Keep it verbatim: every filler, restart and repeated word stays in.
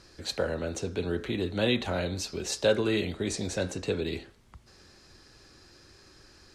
Experiments have been repeated many times with steadily increasing sensitivity.